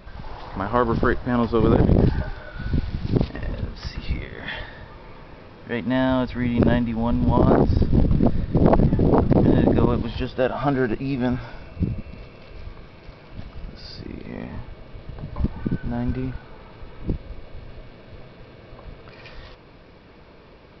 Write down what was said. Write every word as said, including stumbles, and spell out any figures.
My Harbor Freight panel's over there. And let's see here. Right now it's reading ninety-one watts. A minute ago it was just at one hundred even. Let's see here. ninety.